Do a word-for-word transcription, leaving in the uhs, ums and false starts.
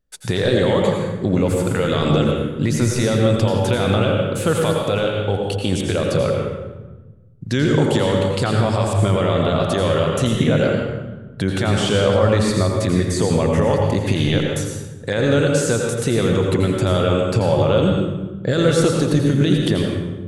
Det är jag, Olof Rölander, licensierad mental tränare, författare och inspiratör. Du och jag kan ha haft med varandra att göra tidigare. Du kanske har lyssnat till mitt sommarprat i P ett, eller sett tv-dokumentären Talaren, eller suttit i publiken